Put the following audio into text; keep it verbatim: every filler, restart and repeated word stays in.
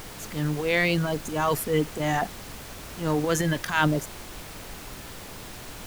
and wearing like the outfit that, you know, was in the comics.